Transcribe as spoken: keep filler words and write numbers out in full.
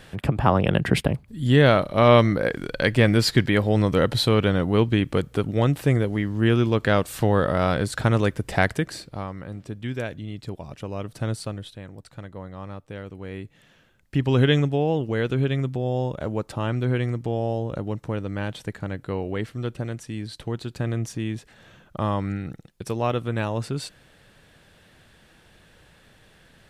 compelling and interesting. Yeah. Um, again, this could be a whole nother episode, and it will be, but the one thing that we really look out for uh, is kind of like the tactics. Um, and to do that, you need to watch a lot of tennis to understand what's kind of going on out there, the way people are hitting the ball, where they're hitting the ball, at what time they're hitting the ball, at what point of the match they kind of go away from their tendencies, towards their tendencies. Um, it's a lot of analysis.